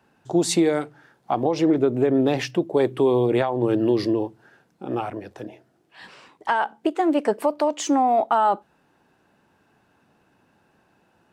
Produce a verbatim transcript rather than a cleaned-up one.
Дискусия, а можем ли да дадем нещо, което реално е нужно на армията ни? А, питам ви какво точно... А...